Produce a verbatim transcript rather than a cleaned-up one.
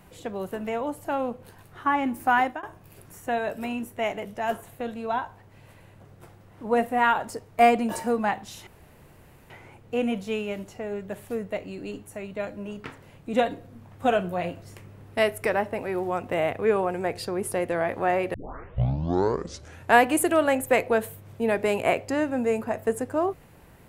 vegetables, and they're also high in fibre, so it means that it does fill you up without adding too much energy into the food that you eat, so you don't need, you don't put on weight. That's good. I think we all want that. We all want to make sure we stay the right weight. Right. I guess it all links back with, you know, being active and being quite physical.